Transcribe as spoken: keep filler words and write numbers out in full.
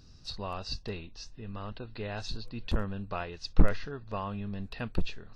law states the amount of gas is determined by its pressure, volume, and temperature.